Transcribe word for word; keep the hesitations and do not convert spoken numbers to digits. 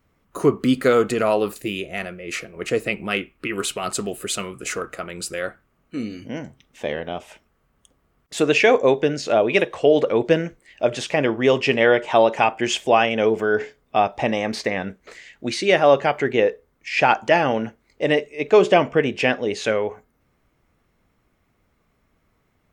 Quebico did all of the animation, which I think might be responsible for some of the shortcomings there. Hmm. Mm, fair enough. So the show opens, uh, we get a cold open of just kind of real generic helicopters flying over uh, Penamstan. We see a helicopter get shot down, and it, it goes down pretty gently, so